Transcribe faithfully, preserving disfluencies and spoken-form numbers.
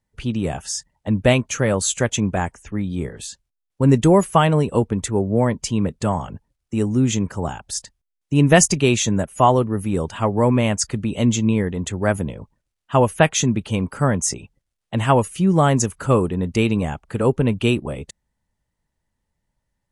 P D Fs, and bank trails stretching back three years. When the door finally opened to a warrant team at dawn, the illusion collapsed. The investigation that followed revealed how romance could be engineered into revenue, how affection became currency, and how a few lines of code in a dating app could open a gateway to